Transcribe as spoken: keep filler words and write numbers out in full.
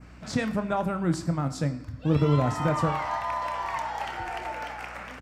Tim from Nelthorne Roost, come out and sing a little bit with us, if that's right.